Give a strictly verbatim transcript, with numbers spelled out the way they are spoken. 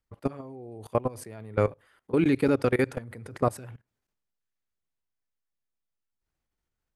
جربتها وخلاص يعني. لو قول لي كده طريقتها يمكن تطلع سهلة.